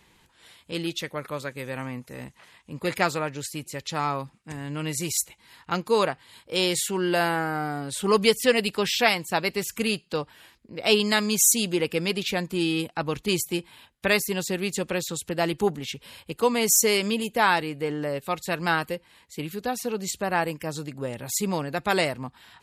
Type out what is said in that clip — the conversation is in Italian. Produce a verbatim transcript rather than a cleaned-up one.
E lì c'è qualcosa che veramente, in quel caso la giustizia, ciao, eh, non esiste ancora. E sul, uh, sull'obiezione di coscienza avete scritto: è inammissibile che medici anti-abortisti prestino servizio presso ospedali pubblici. È come se militari delle forze armate si rifiutassero di sparare in caso di guerra. Simone da Palermo.